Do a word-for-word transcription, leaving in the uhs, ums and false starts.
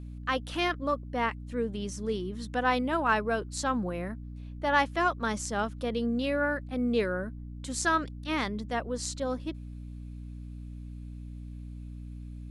I can't look back through these leaves, but I know I wrote somewhere that I felt myself getting nearer and nearer to some end that was still hidden.